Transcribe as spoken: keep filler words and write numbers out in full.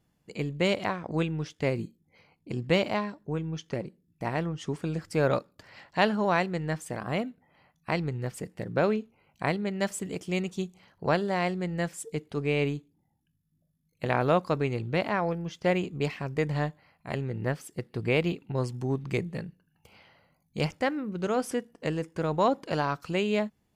البائع والمشتري. البائع والمشتري، تعالوا نشوف الاختيارات. هل هو علم النفس العام، علم النفس التربوي، علم النفس الإكلينيكي، ولا علم النفس التجاري؟ العلاقة بين البائع والمشتري بيحددها علم النفس التجاري، مظبوط جدا. يهتم بدراسة الاضطرابات العقلية